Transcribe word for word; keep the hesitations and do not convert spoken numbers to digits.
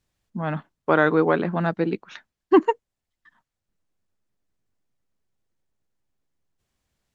Bueno, por algo igual es una película.